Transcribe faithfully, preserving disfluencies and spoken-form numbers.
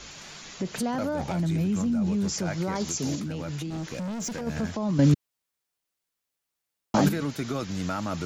The clever and amazing use of lighting made the musical performance. Od wielu tygodni mama